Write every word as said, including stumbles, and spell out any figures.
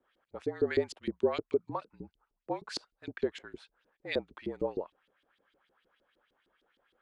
Nothing remains to be brought but mutton, books, and pictures, and the pianola.